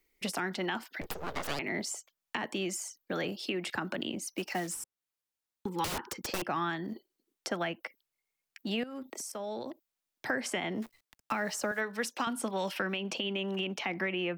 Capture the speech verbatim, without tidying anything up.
just aren't enough principal designers at these really huge companies, because a lot to take on to, like, you, the sole person, are sort of responsible for maintaining the integrity of